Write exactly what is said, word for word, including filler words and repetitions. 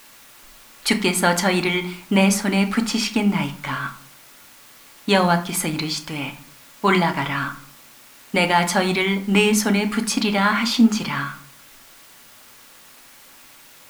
주께서 저희를 내 손에 붙이시겠나이까? 여호와께서 이르시되 올라가라. 내가 저희를 내 손에 붙이리라 하신지라.